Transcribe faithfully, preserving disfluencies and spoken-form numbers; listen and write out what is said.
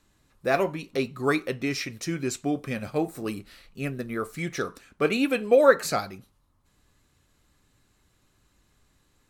That'll be a great addition to this bullpen, hopefully, in the near future. But even more exciting,